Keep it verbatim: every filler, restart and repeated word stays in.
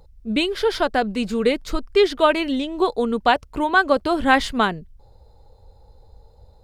বিংশ শতাব্দী জুড়ে ছত্তিশগড়ের লিঙ্গ অনুপাত ক্রমাগত হ্রাসমান।